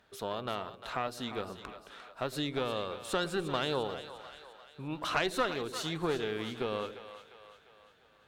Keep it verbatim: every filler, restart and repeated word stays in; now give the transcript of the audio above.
索安娜她是一个很，她是一个算是蛮有，还算有机会的一个